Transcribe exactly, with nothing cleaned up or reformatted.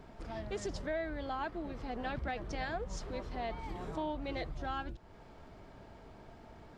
Yes, it's very reliable. We've had no breakdowns. We've had four minute driver